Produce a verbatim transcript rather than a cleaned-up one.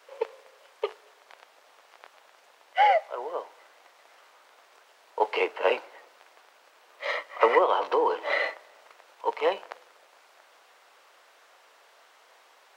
I will. Okay, Peg. I will. I'll do it. Okay?